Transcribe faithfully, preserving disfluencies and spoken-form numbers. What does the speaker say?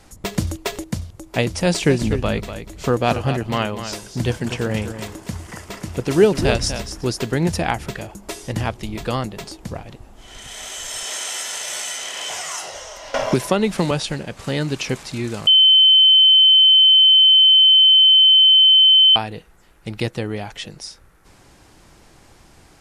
I had test-ridden the bike for about one hundred miles in different terrain, but the real test was to bring it to Africa and have the Ugandans ride it. With funding from Western, I planned the trip to Uganda, ride it, and get their reactions.